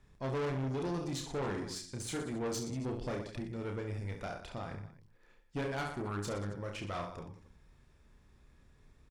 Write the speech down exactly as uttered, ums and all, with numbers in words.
Although I knew little of these quarries, and certainly was an evil plight to take note of anything at that time, yet afterwards I learnt much about them.